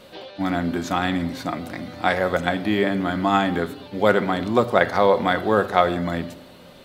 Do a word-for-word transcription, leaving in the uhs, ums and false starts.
When I'm designing something, I have an idea in my mind of what it might look like, how it might work, how you might